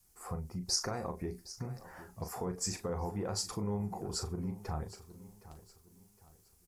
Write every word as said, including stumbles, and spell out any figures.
von Deep Sky Objekten erfreut sich bei Hobbyastronomen großer Beliebtheit.